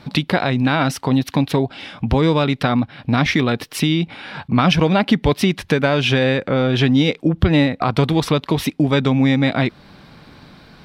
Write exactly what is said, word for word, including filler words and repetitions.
týka aj nás. Konec koncov bojovali tam naši letci. Máš rovnaký pocit teda, že, že nie úplne a do dôsledkov si uvedomujeme aj